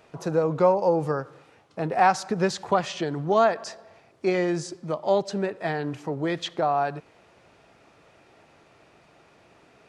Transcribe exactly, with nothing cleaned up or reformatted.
to though go over and ask this question: what is the ultimate end for which God